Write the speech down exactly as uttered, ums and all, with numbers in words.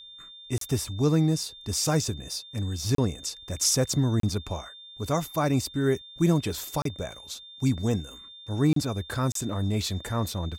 It's this willingness, decisiveness, and resilience that sets Marines apart. With our fighting spirit, we don't just fight battles, we win them. Marines are the constant our nation counts on to